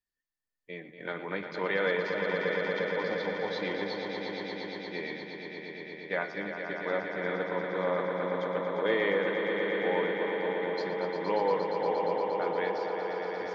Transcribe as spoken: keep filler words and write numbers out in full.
en, en alguna historia de esas, muchas cosas son posibles que, que hacen que puedas tener de pronto algún superpoder, o de pronto que no sientas dolor, o tal vez